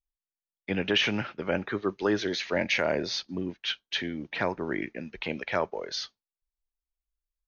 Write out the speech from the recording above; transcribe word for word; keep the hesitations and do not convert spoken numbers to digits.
In addition, the Vancouver Blazers franchise moved to Calgary and became the Cowboys.